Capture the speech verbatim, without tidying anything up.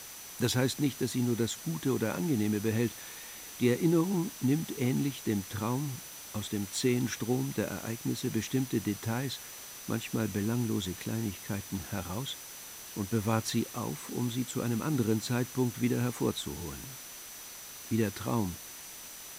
Das heißt nicht, dass sie nur das Gute oder Angenehme behält. Die Erinnerung nimmt ähnlich dem Traum aus dem zähen Strom der Ereignisse bestimmte Details, manchmal belanglose Kleinigkeiten, heraus und bewahrt sie auf, um sie zu einem anderen Zeitpunkt wieder hervorzuholen. Wie der Traum,